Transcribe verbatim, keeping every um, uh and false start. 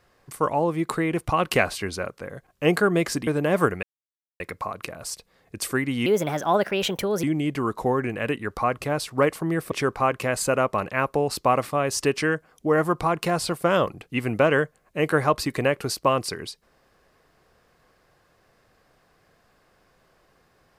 for all of you creative podcasters out there. Anchor makes it easier than ever to make a podcast. It's free to use and has all the creation tools you need to record and edit your podcast right from your phone. Your podcast set up on Apple, Spotify, Stitcher, wherever podcasts are found. Even better, Anchor helps you connect with sponsors.